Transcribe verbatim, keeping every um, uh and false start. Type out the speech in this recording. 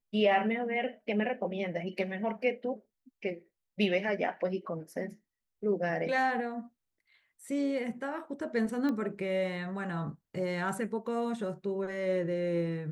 guiarme a ver qué me recomiendas y qué mejor que tú que vives allá, pues, y conoces lugares. Claro. Sí, estaba justo pensando porque, bueno, eh, hace poco yo estuve de